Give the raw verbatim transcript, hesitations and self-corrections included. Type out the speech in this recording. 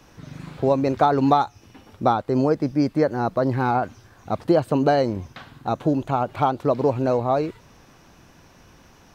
ព្រោះមានការលំបាកបាទទីមួយទីពីរទៀតបញ្ហាផ្ទះសម្បែងភូមិឋានធ្លាប់រស់នៅហើយ